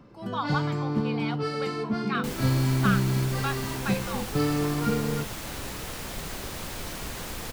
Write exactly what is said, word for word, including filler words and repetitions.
กูบอกว่ามันโอเคแล้วกูเป็นผู้กำกับสั่ง